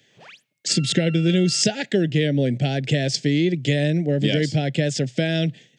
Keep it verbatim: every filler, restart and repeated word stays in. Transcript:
Subscribe to the new Soccer Gambling podcast feed. Again, wherever yes. great podcasts are found.